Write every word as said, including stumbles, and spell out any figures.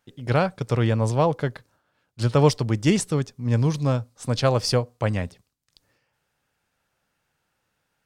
игра, которую я назвал как «Для того, чтобы действовать, мне нужно сначала все понять».